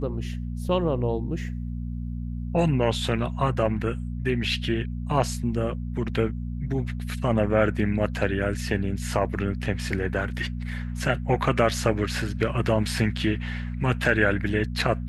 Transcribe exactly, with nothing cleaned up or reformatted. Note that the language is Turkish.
patlamış. Sonra ne olmuş? Ondan sonra adam da demiş ki aslında burada bu sana verdiğim materyal senin sabrını temsil ederdi. Sen o kadar sabırsız bir adamsın ki materyal bile çat